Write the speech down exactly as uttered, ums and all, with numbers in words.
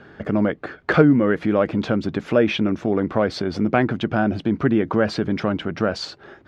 economic coma, if you like, in terms of deflation and falling prices. And the Bank of Japan has been pretty aggressive in trying to address